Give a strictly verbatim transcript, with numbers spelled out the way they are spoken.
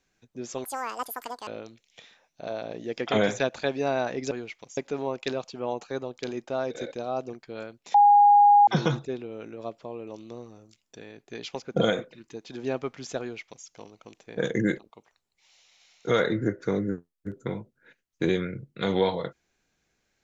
de sanctions. Là, tu sens très bien que, euh, euh, il y a quelqu'un qui Ouais. sait très bien exactement, je pense, exactement à quelle heure tu vas rentrer, dans quel état, et cetera. Donc, euh, je vais éviter le, le rapport le lendemain. euh, t'es- t'es- je pense que t'es un peu Ouais. plus- t'es- tu deviens un peu plus sérieux, je pense, quand, quand tu es Exa- en couple. ouais, exactement, exactement. C'est, euh, à voir, ouais.